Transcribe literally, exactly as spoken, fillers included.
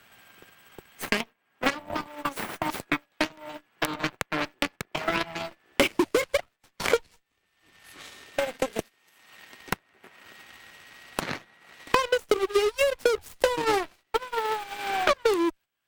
YouTube star!